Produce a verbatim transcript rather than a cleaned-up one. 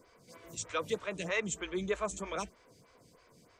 Ich glaube, dir brennt der Helm. Ich bin wegen dir fast vom Rad.